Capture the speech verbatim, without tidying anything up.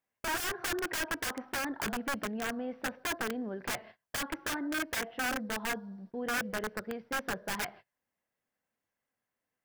इमरान खान ने कहा कि पाकिस्तान अभी भी दुनिया में सस्ता तरीन मुल्क है। पाकिस्तान में पेट्रोल बहुत पूरे बरसगीर से सस्ता है।